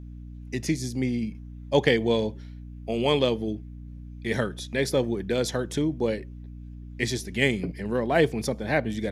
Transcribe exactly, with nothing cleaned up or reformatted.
it teaches me, okay, well, on one level, it hurts. Next level, it does hurt too, but it's just a game. In real life, when something happens, you got